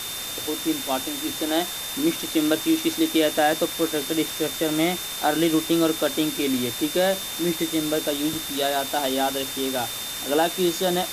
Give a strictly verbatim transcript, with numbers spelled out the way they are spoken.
बहुत ही important question है। Mixed chamber की यूज किस लिए किया जाता है, तो प्रोटेक्टेड स्ट्रक्चर में अर्ली रूटिंग और कटिंग के लिए, ठीक है, मिक्स्ड चेम्बर का यूज किया जाता है, याद रखिएगा। अगला क्वेश्चन है